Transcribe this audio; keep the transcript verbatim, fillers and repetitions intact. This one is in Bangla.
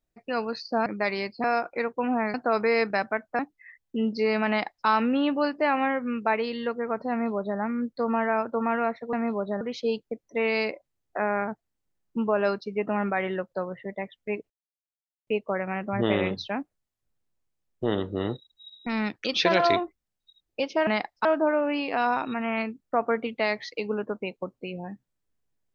কি অবস্থা দাঁড়িয়েছে এরকম হয় না, তবে ব্যাপারটা যে মানে আমি বলতে আমার বাড়ির লোকের কথা আমি বোঝালাম, তোমারও তোমারও আশা করি আমি বোঝালাম করি সেই ক্ষেত্রে আহ বলা উচিত যে তোমার বাড়ির লোক তো অবশ্যই ট্যাক্স পে পে করে, মানে তোমার হুম প্যারেন্টসরা। হুম হুম। হুম। সেটা এছাড়াও ঠিক। এছাড়া মানে আরো ধরো ওই আহ, মানে প্রপার্টি ট্যাক্স এগুলো তো পে করতেই হয়।